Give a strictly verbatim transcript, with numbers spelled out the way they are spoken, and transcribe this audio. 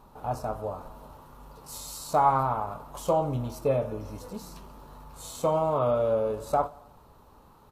à savoir sa, son ministère de justice, son, euh, sa